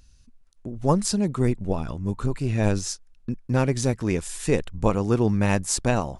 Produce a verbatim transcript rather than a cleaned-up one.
Once in a great while, Mukoki has, not exactly a fit, but a little mad spell.